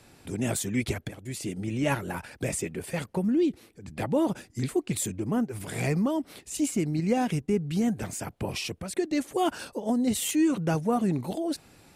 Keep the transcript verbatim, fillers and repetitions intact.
Donner à celui qui a perdu ces milliards-là, ben c'est de faire comme lui. D'abord, il faut qu'il se demande vraiment si ces milliards étaient bien dans sa poche. Parce que des fois, on est sûr d'avoir une grosse...